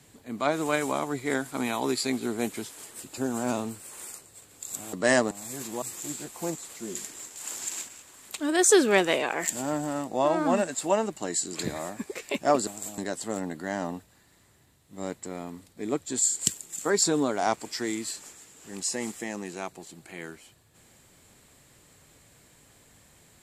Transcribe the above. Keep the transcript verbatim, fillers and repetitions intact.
And by the way, while we're here, I mean, all these things are of interest. You turn around, uh, bam, and here's one. These are quince trees. Oh, this is where they are. Uh-huh. Well, oh. one of, it's one of the places they are. Okay. That was one got thrown in the ground. But um, they look just very similar to apple trees. They're in the same family as apples and pears.